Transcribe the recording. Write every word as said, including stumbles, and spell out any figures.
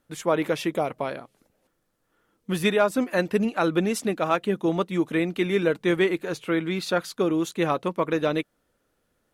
दुश्वारी का शिकार पाया। वज़ीर-ए-आज़म एंथनी अल्बनीज़ ने कहा कि हुकूमत यूक्रेन के लिए लड़ते हुए एक ऑस्ट्रेलियाई शख्स को रूस के हाथों पकड़े जाने